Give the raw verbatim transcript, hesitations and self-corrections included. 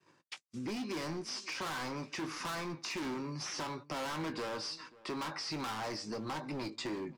Debian's trying to fine-tune some parameters to maximize the magnitude.